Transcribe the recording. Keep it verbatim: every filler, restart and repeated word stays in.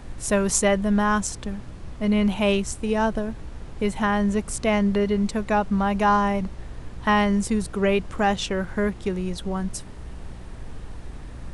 So said the master, and in haste the other, his hands extended and took up my guide, hands whose great pressure Hercules once